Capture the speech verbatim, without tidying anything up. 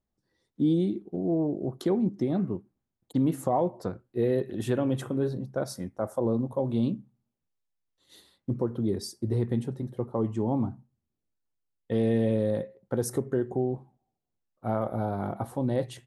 E o, o que eu entendo que me falta é, geralmente, quando a gente está assim, está falando com alguém em português e de repente eu tenho que trocar o idioma, é, parece que eu perco a, a, a fonética